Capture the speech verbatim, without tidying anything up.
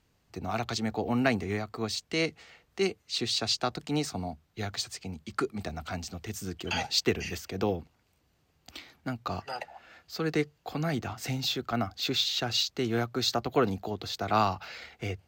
っていうのをあらかじめこうオンラインで予約をして、で出社した時にその予約した次に行くみたいな感じの手続きをねしてるんですけど、なんかそれでこないだ先週かな、出社して予約したところに行こうとしたら、えっ